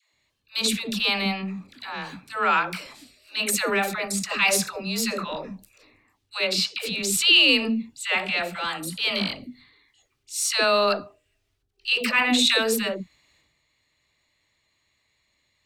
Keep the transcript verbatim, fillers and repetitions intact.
Mitch Buchanan, uh, The Rock, makes a reference to High School Musical, which, if you've seen, Zac Efron's in it. So it kind of shows that